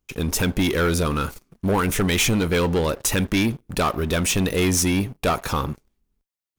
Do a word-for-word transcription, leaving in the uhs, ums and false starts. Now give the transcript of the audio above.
in Tempe, Arizona. More information available at tempe dot redemption a z dot com.